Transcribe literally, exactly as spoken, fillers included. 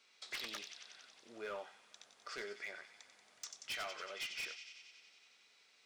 P will clear the parent-child relationship.